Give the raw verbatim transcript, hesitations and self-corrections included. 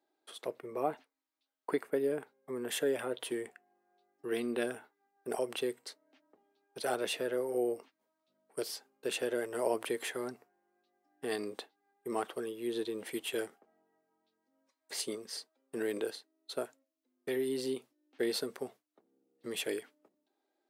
for stopping by. Quick video. I'm going to show you how to render an object without a shadow or with the shadow and no object shown, and you might want to use it in future scenes and renders. So very easy, very simple. Let me show you.